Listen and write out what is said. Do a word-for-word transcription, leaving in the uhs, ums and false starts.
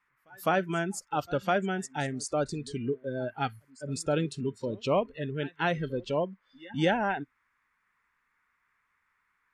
Five months. After five months, I am starting to look. Uh, I'm starting to look for a job, and when I have a job, yeah,